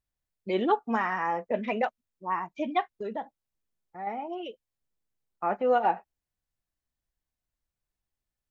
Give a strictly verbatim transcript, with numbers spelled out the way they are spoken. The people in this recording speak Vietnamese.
đến lúc mà cần hành động là trên nhấp dưới giật. Đấy, có chưa?